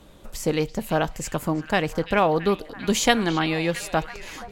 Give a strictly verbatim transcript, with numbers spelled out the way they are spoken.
sig lite för att det ska funka riktigt bra. Och då, då känner man ju just att